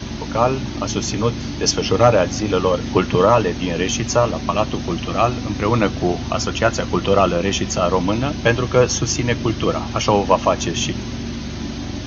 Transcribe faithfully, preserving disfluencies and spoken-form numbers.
local a susținut desfășurarea zilelor culturale din Reșița la Palatul Cultural împreună cu Asociația Culturală Reșița Română, pentru că susține cultura. Așa o va face și